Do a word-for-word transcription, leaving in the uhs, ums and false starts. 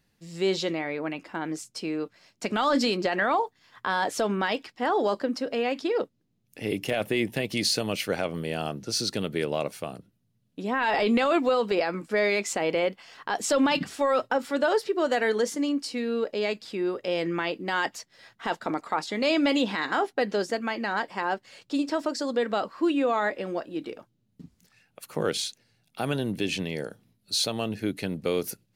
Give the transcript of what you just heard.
visionary when it comes to technology in general. Uh, so Mike Pell, welcome to A I Q. Hey, Kathy, thank you so much for having me on. This is going to be a lot of fun. Yeah, I know it will be. I'm very excited. Uh, so, Mike, for uh, for those people that are listening to A I Q and might not have come across your name, many have, but those that might not have, can you tell folks a little bit about who you are and what you do? Of course. I'm an envisioneer, someone who can both